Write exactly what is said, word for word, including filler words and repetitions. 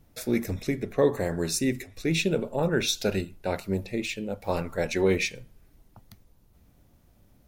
successfully complete the program receive completion of honors study documentation upon graduation.